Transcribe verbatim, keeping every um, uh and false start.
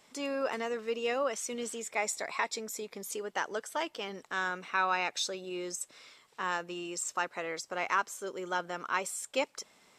Do another video as soon as these guys start hatching so you can see what that looks like and um, how I actually use uh, these fly predators, but I absolutely love them. I skipped